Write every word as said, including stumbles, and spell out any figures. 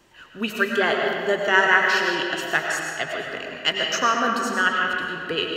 We forget that that actually affects everything, and that trauma does not have to be big.